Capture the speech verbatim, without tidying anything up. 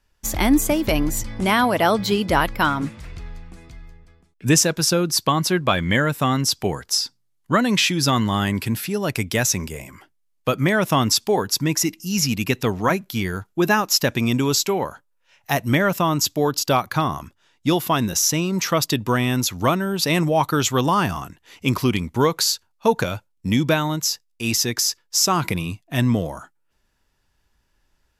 and savings now at L G dot com. This episode sponsored by Marathon Sports. Running shoes online can feel like a guessing game, but Marathon Sports makes it easy to get the right gear without stepping into a store. At marathon sports dot com, you'll find the same trusted brands runners and walkers rely on, including Brooks, Hoka, New Balance, Asics, Saucony, and more.